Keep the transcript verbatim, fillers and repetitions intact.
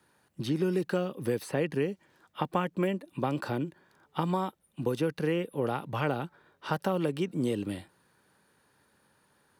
ᱡᱤᱞᱳ ᱞᱮᱠᱟ ᱳᱭᱮᱵᱽᱥᱟᱭᱤᱴ ᱨᱮ ᱮᱯᱟᱨᱴᱢᱮᱱᱴ ᱵᱟᱝᱠᱷᱟᱱ ᱟᱢᱟᱜ ᱵᱟᱡᱮᱴ ᱨᱮ ᱚᱲᱟᱜ ᱵᱷᱟᱲᱟ ᱦᱟᱛᱟᱣ ᱞᱟᱹᱜᱤᱫ ᱧᱮᱞ ᱢᱮ ᱾